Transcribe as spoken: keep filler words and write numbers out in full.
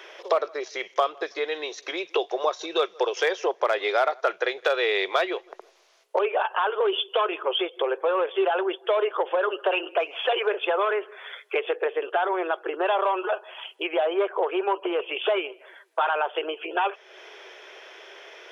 participantes tienen inscrito? ¿Cómo ha sido el proceso para llegar hasta el treinta de mayo? Oiga, algo histórico, Sisto, le puedo decir, algo histórico. Fueron treinta y seis verseadores que se presentaron en la primera ronda y de ahí escogimos dieciséis para la semifinal.